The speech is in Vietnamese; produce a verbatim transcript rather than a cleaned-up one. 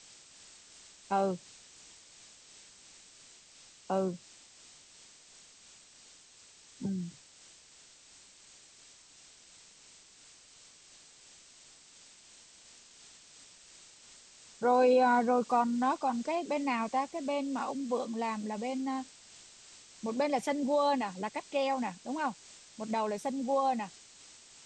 Ừ. Ừ. Ừm. Rồi, à, rồi còn nó còn cái bên nào ta? Cái bên mà ông Vượng làm là bên à, một bên là sân vua nè, là cáp treo nè, đúng không? Một đầu là sân vua nè.